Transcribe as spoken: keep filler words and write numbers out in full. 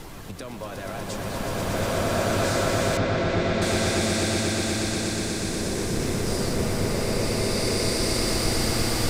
You're done by their actions.